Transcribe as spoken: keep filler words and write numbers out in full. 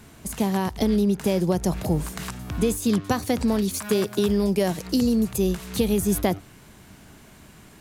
Mascara Unlimited Waterproof. Des cils parfaitement liftés et une longueur illimitée qui résistent à